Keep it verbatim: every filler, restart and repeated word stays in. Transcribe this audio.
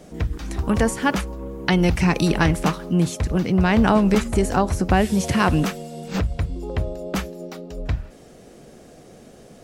Und das hat eine K I einfach nicht. Und in meinen Augen wird sie es auch so bald nicht haben.